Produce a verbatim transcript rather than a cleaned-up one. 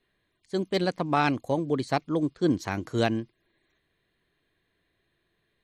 ซึ่งเป็นรัฐบาลของบริษัทลงทุนสร้างเขื่อน